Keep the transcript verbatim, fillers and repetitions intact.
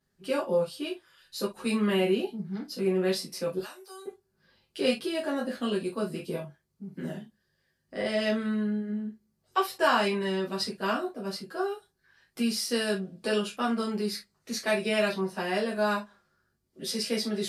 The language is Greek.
και όχι στο Queen Mary, mm-hmm. στο University of London, και εκεί έκανα τεχνολογικό δίκαιο. Mm-hmm. Ναι. Ε, αυτά είναι βασικά, τα βασικά, της, τέλος πάντων της, της καριέρας μου θα έλεγα, σε σχέση με τις